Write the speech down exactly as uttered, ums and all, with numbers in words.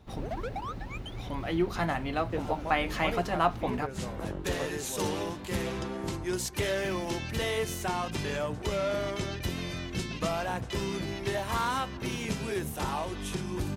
ผมผมอายุขนาดนี้แล้วผมออกไปใครเขาจะรับผมทำBut I couldn't be happy without you